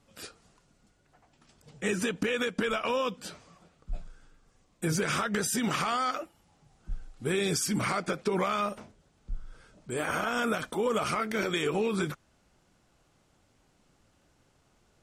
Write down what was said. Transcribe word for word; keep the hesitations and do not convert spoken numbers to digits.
איזה פלא פלאות, איזה חג השמחה ושמחת התורה, ועל הכל אחר כך לארוז את